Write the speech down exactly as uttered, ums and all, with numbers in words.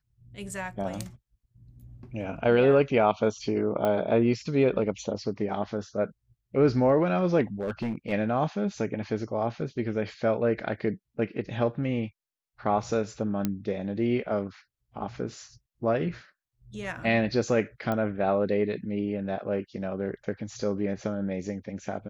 Yeah. Exactly. Yeah, I really Yeah. like The Office too. Uh, I used to be like obsessed with The Office, but it was more when I was like working in an office, like in a physical office, because I felt like I could like it helped me process the mundanity of office life, Yeah. and it just like kind of validated me in that like you know there there can still be some amazing things happen